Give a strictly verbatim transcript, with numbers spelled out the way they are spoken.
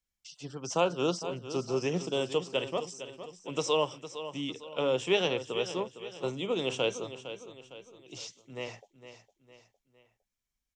die dafür bezahlt wirst und so so die Hälfte deines Jobs gar nicht machst und das auch noch die, äh, schwere Hälfte, weißt du? Dann sind die Übergänge scheiße. Ich ne, ne, ne, ne.